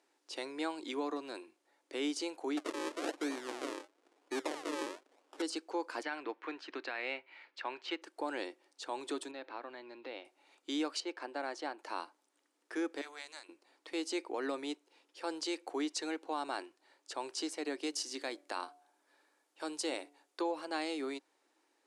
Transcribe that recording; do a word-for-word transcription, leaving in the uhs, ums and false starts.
쟁명 이월호는 베이징 고위직을 이용해 퇴직 후 가장 높은 지도자의 정치 특권을 정조준에 발언했는데 이 역시 간단하지 않다. 그 배후에는 퇴직 원로 및 현직 고위층을 포함한 정치 세력의 지지가 있다. 현재 또 하나의 요인